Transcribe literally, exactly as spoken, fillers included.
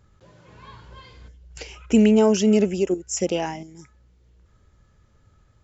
ты меня уже нервируется реально